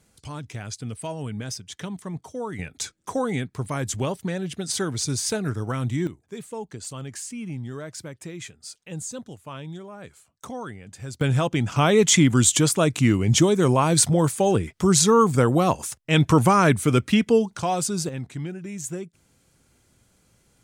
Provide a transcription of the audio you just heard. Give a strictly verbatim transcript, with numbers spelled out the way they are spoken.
Podcast and the following message come from Corient. Corient provides wealth management services centered around you. They focus on exceeding your expectations and simplifying your life. Corient has been helping high achievers just like you enjoy their lives more fully, preserve their wealth, and provide for the people, causes, and communities they